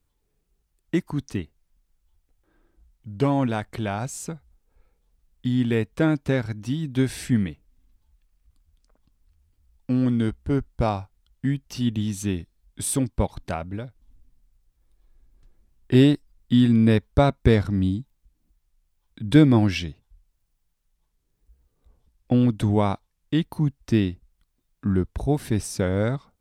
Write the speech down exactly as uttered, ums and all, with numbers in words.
Écoutez. Dans la classe, il est interdit de fumer. On ne peut pas utiliser son portable et il n'est pas permis de manger. On doit écouter le professeur